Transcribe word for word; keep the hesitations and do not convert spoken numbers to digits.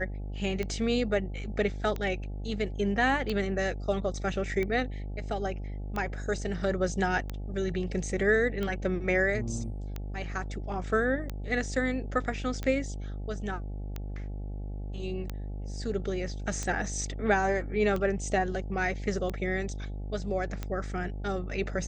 handed to me, but but it felt like even in that, even in the quote unquote special treatment, it felt like my personhood was not really being considered, and like the merits mm. I had to offer in a certain professional space was not being suitably assessed, rather, you know, but instead like my physical appearance was more at the forefront of a person